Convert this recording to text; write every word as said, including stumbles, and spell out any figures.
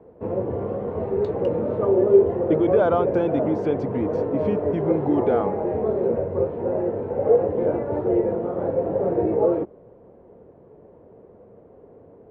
It go dey around ten degrees centigrade. If it even go down. Yeah.